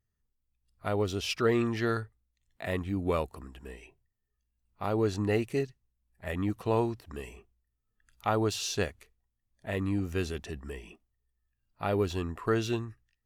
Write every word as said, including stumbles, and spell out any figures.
I was a stranger, and you welcomed me. I was naked, and you clothed me. I was sick, and you visited me. I was in prison,